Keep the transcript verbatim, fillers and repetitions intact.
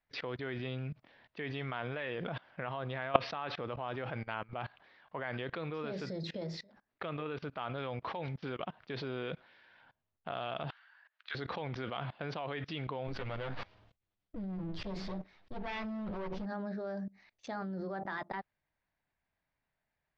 球就已经就已经蛮累了，然后你还要杀球的话就很难吧。我感觉更多的是确实确实，更多的是打那种控制吧，就是呃就是控制吧，很少会进攻什么的。嗯，确实，一般我听他们说，像如果打大